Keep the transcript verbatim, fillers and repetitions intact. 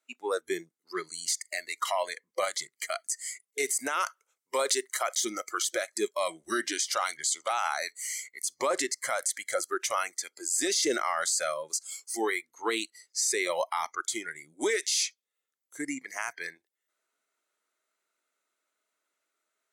people have been released and they call it budget cuts. It's not budget cuts from the perspective of we're just trying to survive. It's budget cuts because we're trying to position ourselves for a great sale opportunity, which could even happen